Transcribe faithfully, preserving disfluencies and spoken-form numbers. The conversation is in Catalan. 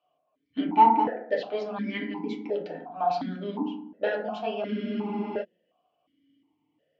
El papa, després d'una llarga disputa amb els senadors, va aconseguir